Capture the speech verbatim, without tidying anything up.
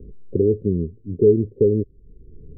großen Game Changer